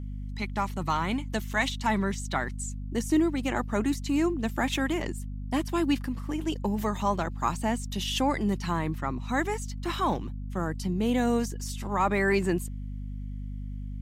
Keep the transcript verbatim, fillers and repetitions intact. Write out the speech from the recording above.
Picked off the vine? The Fresh Timer starts. The sooner we get our produce to you, the fresher it is. That's why we've completely overhauled our process to shorten the time from harvest to home for our tomatoes, strawberries, and